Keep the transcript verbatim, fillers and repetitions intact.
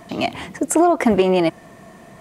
it. So it's a little convenient.